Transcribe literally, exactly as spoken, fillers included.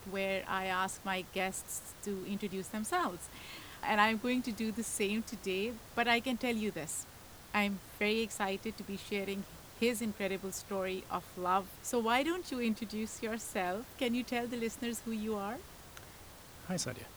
where I ask my guests to introduce themselves. And I'm going to do the same today, but I can tell you this. I'm very excited to be sharing his incredible story of love. So why don't you introduce yourself? Can you tell the listeners who you are? Hi, Sadia.